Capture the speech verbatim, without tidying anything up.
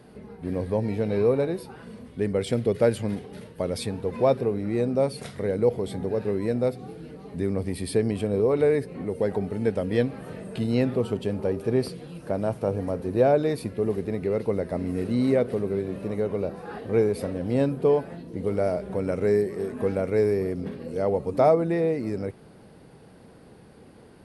de unos dos millones de dólares. La inversión total son para ciento cuatro viviendas, realojo de ciento cuatro viviendas de unos dieciséis millones de dólares, lo cual comprende también quinientas ochenta y tres canastas de materiales y todo lo que tiene que ver con la caminería, todo lo que tiene que ver con la red de saneamiento y con la, con la red, con la red de, de agua potable y de energía.